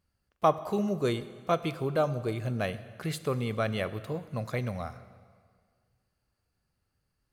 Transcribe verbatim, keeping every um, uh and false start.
पापखौ मुगै पापीखौ दामुगै होननाय खृष्टनि बानियाबोथ' नंखाय नङा।